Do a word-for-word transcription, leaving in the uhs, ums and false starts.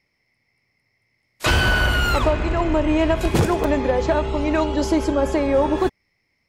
Aba, Ginoong Maria, napupuno ko ng grasya. Ang Panginoong Diyos ay sumasa iyo. Bukod